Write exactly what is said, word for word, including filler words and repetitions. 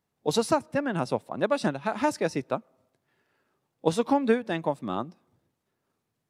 Och så satt jag med den här soffan. Jag bara kände, här, här ska jag sitta. Och så kom det ut en konfirmand.